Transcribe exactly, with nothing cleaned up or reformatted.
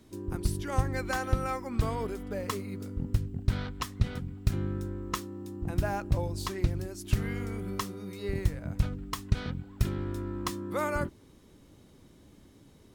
I'm stronger than a locomotive, baby, and that old saying is true, yeah. But I